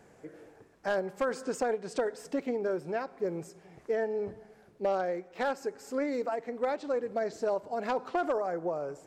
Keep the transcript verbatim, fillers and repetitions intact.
and first decided to start sticking those napkins in my cassock sleeve, I congratulated myself on how clever I was.